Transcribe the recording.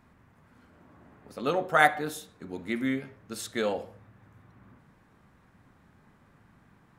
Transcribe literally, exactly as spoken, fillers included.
With a little practice, it will give you the skill